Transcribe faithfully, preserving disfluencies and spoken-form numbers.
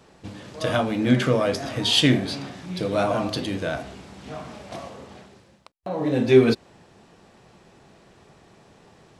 to how we neutralized his shoes to allow him to do that. What we're going to do is